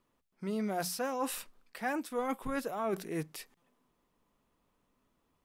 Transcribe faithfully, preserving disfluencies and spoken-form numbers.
Me myself can't work without it.